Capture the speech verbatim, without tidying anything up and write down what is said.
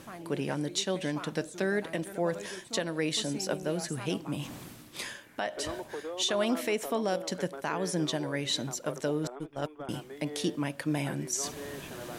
iniquity on the children to the third and fourth generations of those who hate me, but showing faithful love to the thousand generations of those who love me and keep my commands.